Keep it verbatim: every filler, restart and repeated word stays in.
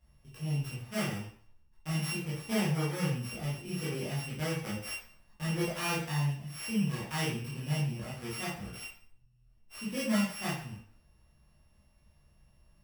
He turned to her, and she could fill her rooms as easily as the Beauforts, and without adding a single item to the menu of her settlers. She did not settle.